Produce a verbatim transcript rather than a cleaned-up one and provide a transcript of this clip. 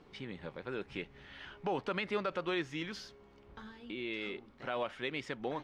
Vai fazer o quê? Bom, também tem um adaptador Exylius. Ai, e para o Warframe, isso é bom.